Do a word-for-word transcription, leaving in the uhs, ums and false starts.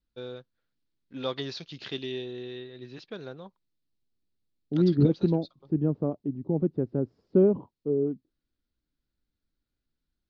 euh, l'organisation qui crée les, les espionnes, là, non? Un Oui, truc comme ça, si je me exactement, souviens pas. c'est bien ça. Et du coup, en fait, il y a sa sœur, euh,